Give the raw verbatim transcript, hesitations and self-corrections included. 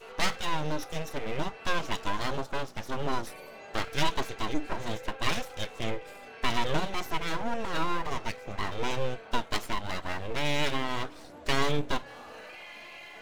faltan unos quince minutos, recordamos todos que somos patriotas y patriotas de nuestro país, es decir, para no nos será una hora de juramento, pasar la bandera, canto,